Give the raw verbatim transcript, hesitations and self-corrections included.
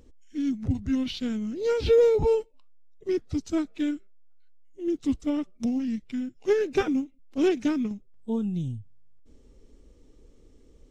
E bobeou chèvre. Y'a joué bon. Mais tout ça que. Mais tout ça bon et que. Regarde, regarde. Oni.